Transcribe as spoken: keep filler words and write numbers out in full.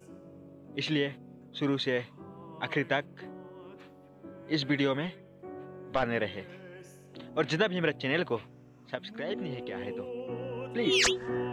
इसलिए शुरू से आखिर तक इस वीडियो में बने रहे। और जितना भी मेरे चैनल को सब्सक्राइब नहीं किया है तो प्लीज़